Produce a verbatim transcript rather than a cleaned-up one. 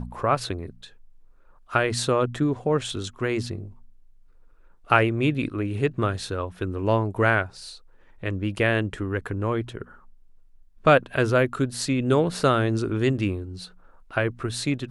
crossing it, I saw two horses grazing. I immediately hid myself in the long grass and began to reconnoiter. But as I could see no signs of Indians, I proceeded